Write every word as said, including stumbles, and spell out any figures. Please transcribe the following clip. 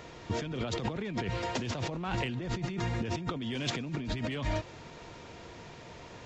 del gasto corriente. De esta forma, el déficit de cinco millones que en un principio